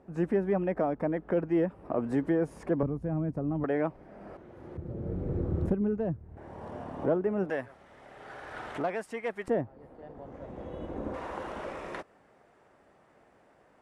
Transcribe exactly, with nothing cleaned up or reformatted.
GPS भी हमने connect कर दी है, अब जीपीएस के भरोसे हमें चलना पड़ेगा। फिर मिलते हैं, जल्दी मिलते हैं। लगेज ठीक है पीछे?